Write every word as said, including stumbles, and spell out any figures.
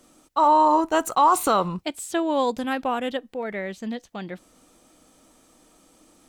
Oh, that's awesome. It's so old, and I bought it at Borders, and it's wonderful.